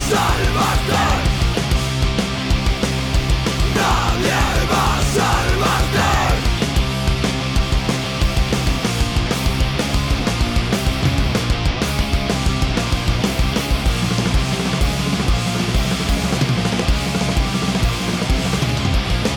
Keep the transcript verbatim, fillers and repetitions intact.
salvarte. Nadie va a salvarte.